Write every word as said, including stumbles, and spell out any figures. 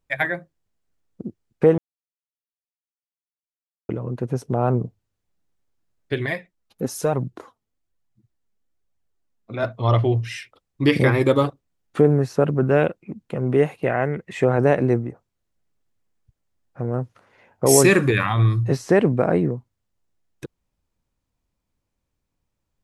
اي حاجه. فيلم، لو انت تسمع عنه. فيلم ايه؟ السرب. لا ما اعرفوش، بيحكي عن ايه ده بقى؟ فيلم السرب ده كان بيحكي عن شهداء ليبيا. تمام. هو الف... السرب يا عم. السرب، ايوه.